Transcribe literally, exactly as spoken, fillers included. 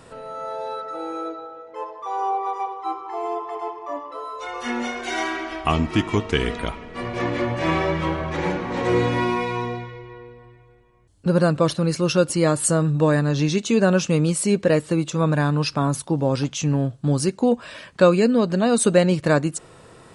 Anticoteca. Dobar dan, poštovani slušalci, ja sam Bojana Žižić i u današnjoj emisiji predstavit ću vam ranu špansku božićnu muziku kao jednu od najosobenijih tradicija